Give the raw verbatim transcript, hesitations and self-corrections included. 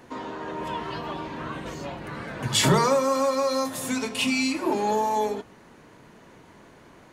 Drug through the keyhole.